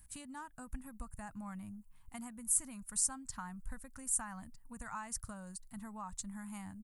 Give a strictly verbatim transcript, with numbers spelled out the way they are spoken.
She had not opened her book that morning, and had been sitting for some time perfectly silent, with her eyes closed and her watch in her hand.